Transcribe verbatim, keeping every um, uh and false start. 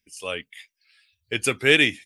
It's like, it's a pity